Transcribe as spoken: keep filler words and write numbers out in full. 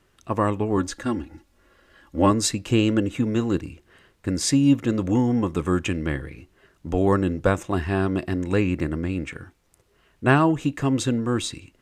of our Lord's coming. Once he came in humility, conceived in the womb of the Virgin Mary, born in Bethlehem and laid in a manger. Now he comes in mercy,